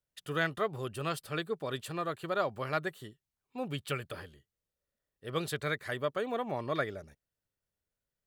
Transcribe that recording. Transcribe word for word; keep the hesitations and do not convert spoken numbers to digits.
ରେଷ୍ଟୁରାଣ୍ଟର ଭୋଜନସ୍ଥଳୀକୁ ପରିଚ୍ଛନ୍ନ ରଖିବାରେ ଅବହେଳା ଦେଖି ମୁଁ ବିଚଳିତ ହେଲି, ଏବଂ ସେଠାରେ ଖାଇବା ପାଇଁ ମୋର ମନ ଲାଗିଲା ନାହିଁ।